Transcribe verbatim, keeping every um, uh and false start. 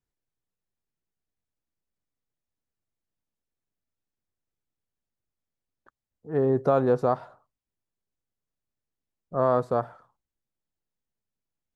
ايطاليا صح. اه صح.